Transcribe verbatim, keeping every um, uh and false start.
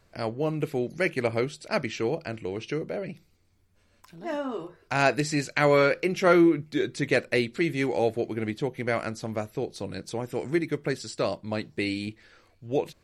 our wonderful regular hosts, Abby Shaw and Laura Stewart-Berry. Hello. Uh, this is our intro d- to get a preview of what we're going to be talking about and some of our thoughts on it. So I thought a really good place to start might be, what